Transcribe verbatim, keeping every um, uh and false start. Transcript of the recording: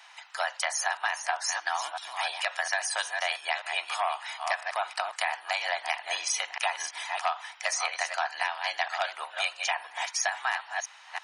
ก็จะสามารถตอบสนองให้กับประชาชนได้อย่างเพียงพอกับความต้องการในระยะนี้เช่นกันเพราะเกษตรกรลาวในนครหลวงเวียงจันทร์สามารถ